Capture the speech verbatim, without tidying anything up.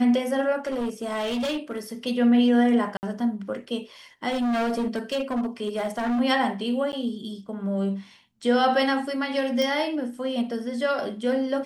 Entonces eso era lo que le decía a ella y por eso es que yo me he ido de la casa también porque, ay no, siento que como que ya estaba muy a la antigua y, y como yo apenas fui mayor de edad y me fui, entonces yo, yo lo